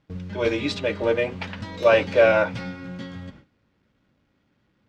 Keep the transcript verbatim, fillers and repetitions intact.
the way they used to make a living, like uh,